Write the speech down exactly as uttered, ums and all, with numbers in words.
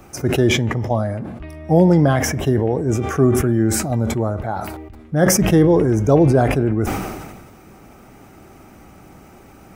It's vacation compliant. Only MaxiCable is approved for use on the two-wire path. MaxiCable is double jacketed with